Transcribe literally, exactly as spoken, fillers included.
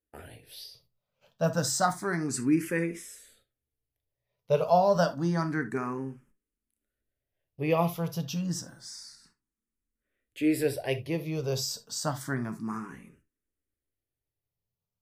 lives. That the sufferings we face, that all that we undergo, we offer to Jesus. Jesus, I give you this suffering of mine.